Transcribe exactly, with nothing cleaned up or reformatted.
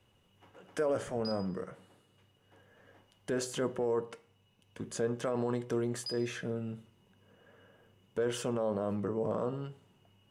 Telephone number. Test report to Central Monitoring Station. Personnel number one.